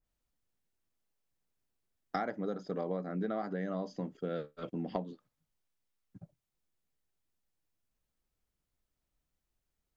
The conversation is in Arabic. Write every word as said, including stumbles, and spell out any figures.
عارف مدارس الرهبات، عندنا واحدة هنا أصلا في في المحافظة.